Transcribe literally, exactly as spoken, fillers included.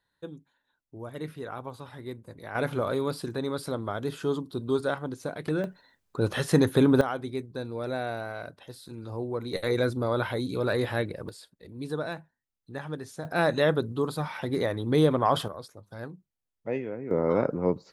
وعرف يلعبها صح جدا. يعني عارف لو اي ممثل تاني مثلا ما عرفش يظبط الدور زي احمد السقا كده، كنت تحس ان الفيلم ده عادي جدا، ولا تحس ان هو ليه اي لازمه ولا حقيقي ولا اي حاجه. بس الميزه بقى ان احمد السقا لعب الدور صح ج- يعني مية من عشرة اصلا، فاهم؟ ايوه ايوه، لا ده هو